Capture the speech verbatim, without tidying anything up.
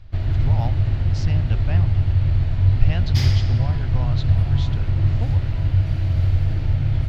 withdrawal, sand abounded, pads in which the wire gauze never stood before.